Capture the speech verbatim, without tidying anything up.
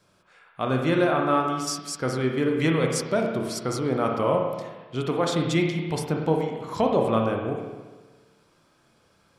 Ale wiele analiz wskazuje, wielu, wielu ekspertów wskazuje na to, że to właśnie dzięki postępowi hodowlanemu